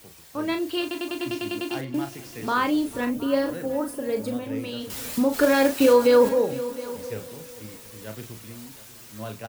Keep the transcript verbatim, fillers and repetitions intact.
उन्हनि खे ॿारहीं frontier force regiment में मुक़ररु कयो वियो हो।